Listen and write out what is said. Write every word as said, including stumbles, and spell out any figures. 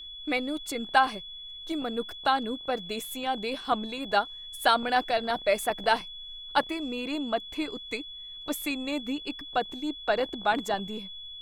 ਮੈਨੂੰ ਚਿੰਤਾ ਹੈ ਕੀ ਮਨੁੱਖਤਾ ਨੂੰ ਪਰਦੇਸੀਆਂ ਦੇ ਹਮਲੇ ਦਾ ਸਾਹਮਣਾ ਕਰਨਾ ਪੈ ਸਕਦਾ ਹੈ ਅਤੇ ਮੇਰੇ ਮੱਥੇ ਉੱਤੇ ਪਸੀਨੇ ਦੀ ਇੱਕ ਪਤਲੀ ਪਰਤ ਬਣ ਜਾਂਦੀ ਹੈ।